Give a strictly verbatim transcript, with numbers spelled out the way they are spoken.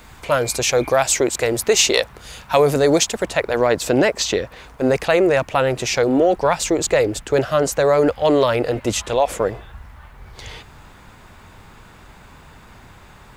plans to show grassroots games this year. However, they wish to protect their rights for next year, when they claim they are planning to show more grassroots games to enhance their own online and digital offering.